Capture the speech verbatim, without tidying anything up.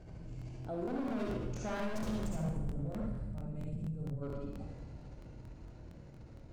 Eliminate trying to tell the work by making the work equal.